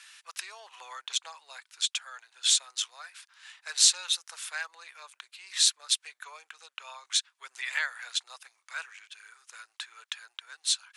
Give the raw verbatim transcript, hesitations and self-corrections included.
But the old lord does not like this turn in his son's life, and says that the family of de Guise must be going to the dogs when the heir has nothing better to do than to attend to insects.